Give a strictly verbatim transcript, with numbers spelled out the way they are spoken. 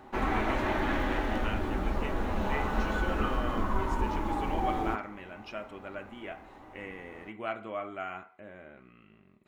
Dalla D I A eh, riguardo alla, ehm,